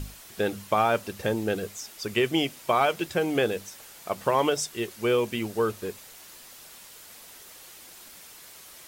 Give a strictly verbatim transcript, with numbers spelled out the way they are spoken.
than five to ten minutes. So give me five to ten minutes. I promise it will be worth it.